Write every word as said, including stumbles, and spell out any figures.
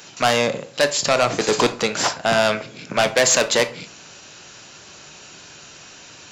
My let's start off with the good things. Um, my best subject